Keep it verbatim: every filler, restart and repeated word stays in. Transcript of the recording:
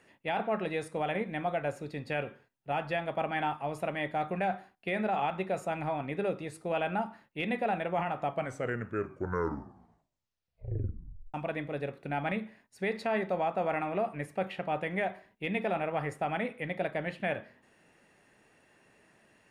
ఏర్పాట్లు చేసుకోవాలని నిమ్మగడ్డ సూచించారు. రాజ్యాంగపరమైన అవసరమే కాకుండా కేంద్ర ఆర్థిక సంఘం నిధులు తీసుకోవాలన్నా ఎన్నికల నిర్వహణ తప్పనిసరిని పేర్కొన్నారు. సంప్రదింపులు జరుపుతున్నామని, స్వేచ్ఛాయుత వాతావరణంలో నిష్పక్షపాతంగా ఎన్నికలు నిర్వహిస్తామని ఎన్నికల కమిషనర్